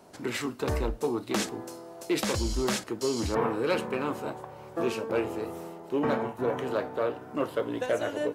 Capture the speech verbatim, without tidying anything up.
Resulta que al poco tiempo esta cultura, que podemos llamar de la esperanza, desaparece por una cultura que es la actual norteamericana.